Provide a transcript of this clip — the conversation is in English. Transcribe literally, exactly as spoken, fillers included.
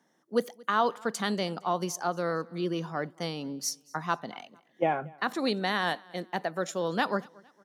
without pretending all these other really hard things are happening. Yeah. After we met in, at that virtual network,